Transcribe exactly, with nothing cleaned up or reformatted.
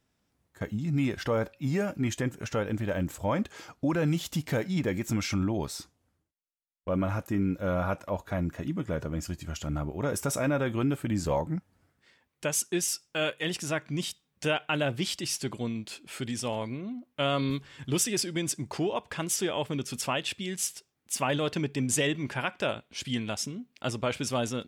K I? Nee, steuert ihr, nee, steuert entweder einen Freund oder nicht die K I, da geht's nämlich schon los. Weil man hat den, äh, hat auch keinen K I-Begleiter, wenn ich es richtig verstanden habe, oder? Ist das einer der Gründe für die Sorgen? Das ist, äh, ehrlich gesagt, nicht der allerwichtigste Grund für die Sorgen. Ähm, lustig ist übrigens, im Koop kannst du ja auch, wenn du zu zweit spielst, zwei Leute mit demselben Charakter spielen lassen. Also beispielsweise